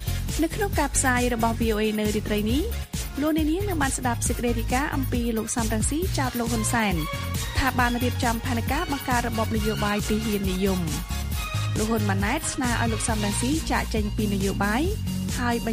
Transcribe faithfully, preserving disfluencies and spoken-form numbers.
នៅក្នុងការផ្សាយរបស់ វី អូ เอ នៅរាត្រីនេះលោកអ្នកនាងនឹងបានស្ដាប់សេចក្តីរាយការណ៍អំពីលោកសំរងស៊ីចោទលោកហ៊ុនសែនថាបានរៀបចំផែនការបង្កើតរបបនយោបាយទាហាននិយមលោកហ៊ុនម៉ាណែតស្នើឲ្យលោកសំរងស៊ីចាកចេញពីនយោបាយហើយ